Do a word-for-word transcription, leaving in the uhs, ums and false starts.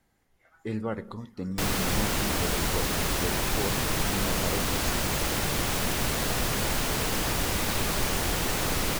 El barco tenía un mismo tipo de forma de vapor y no parejas.